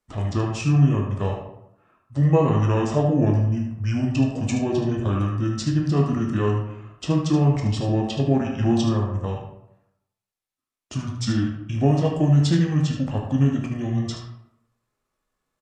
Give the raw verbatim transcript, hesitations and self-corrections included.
당장 수용해야 합니다. 뿐만 아니라 사고 원인 및 미운전 구조 과정에 관련된 책임자들에 대한 철저한 조사와 처벌이 이루어져야 합니다. 둘째, 이번 사건의 책임을 지고 박근혜 대통령은